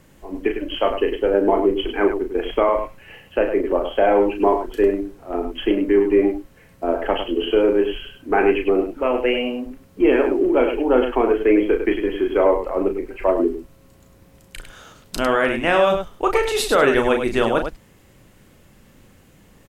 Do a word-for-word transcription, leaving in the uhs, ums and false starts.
on different subjects where they might need some help with their staff. Say things like sales, marketing, um, team building, uh, customer service, management, well-being. Yeah, all those all those kind of things that businesses are, are looking for training. Alrighty, now uh, what got you started in what you're doing? What